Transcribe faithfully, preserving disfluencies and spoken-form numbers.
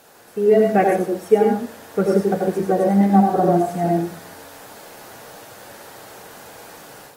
Reciben la recepción por su participación en la formación.